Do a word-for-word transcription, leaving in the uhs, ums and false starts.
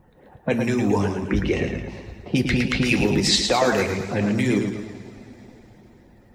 A new one begins. T P P will be starting a new